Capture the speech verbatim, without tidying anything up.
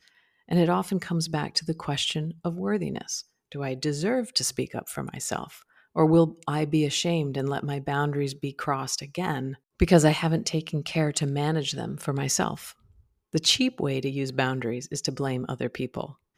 And it often comes back to the question of worthiness. Do I deserve to speak up for myself? Or will I be ashamed and let my boundaries be crossed again because I haven't taken care to manage them for myself? The cheap way to use boundaries is to blame other people.